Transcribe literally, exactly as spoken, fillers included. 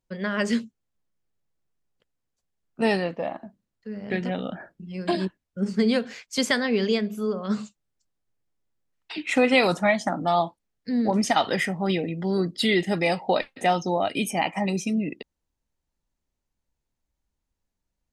那就对对对，对，它周杰伦。很有意思，就就相当于练字了。说这个，我突然想到，我们嗯，小的时候有一部剧特别火，叫做《一起来看流星雨》。